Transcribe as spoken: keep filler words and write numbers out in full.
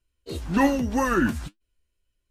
No way!